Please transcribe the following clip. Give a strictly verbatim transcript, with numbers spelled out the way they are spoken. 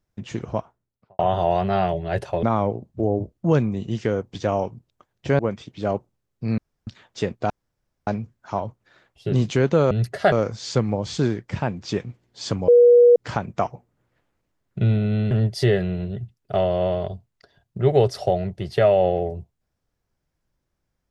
兴趣的话，好啊，好啊，那我们来讨论。那我问你一个比较，就是问题比较嗯简单。好，是，你觉得嗯，看，呃什么是看见，什么看到？嗯，见，呃，如果从比较